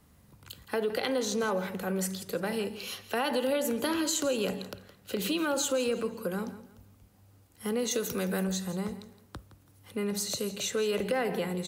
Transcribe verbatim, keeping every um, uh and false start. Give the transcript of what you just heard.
هادو كأن الجناوح متاع المسكيتو باهي. فهادو الهيرز متاعها شوية في الفيميل شوية بكرة. هنا شوف ما يبانوش هنا هنا نفس الشيء شوية رقاق يعني